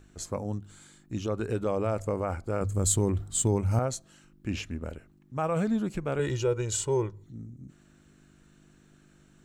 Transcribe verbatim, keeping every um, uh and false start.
و اون ایجاد عدالت و وحدت و صلح صلح هست پیش میبره. مراحلی رو که برای ایجاد این صلح